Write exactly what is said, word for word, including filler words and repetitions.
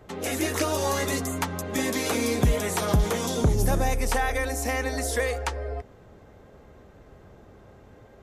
If you're cool with it, baby, then it's on you. Stop acting shy, girl, let's handle it straight.